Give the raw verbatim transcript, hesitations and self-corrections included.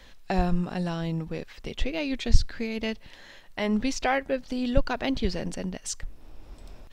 um, align with the trigger you just created. And we start with the lookup end user in Zendesk.